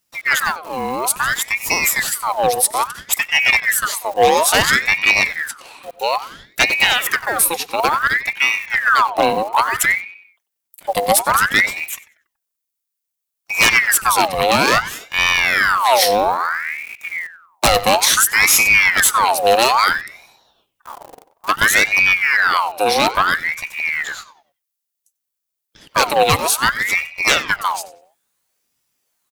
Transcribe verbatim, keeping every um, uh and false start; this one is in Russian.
Можно сказать, что не говорится, что голос вообще не говорит. О, тогда в таком случае давайте тогда спортивный. Я могу сказать, я вижу пятое, шестое, седьмое, восьмое измерение. Показательно тоже обманывает. Поэтому я не смотрю. Я не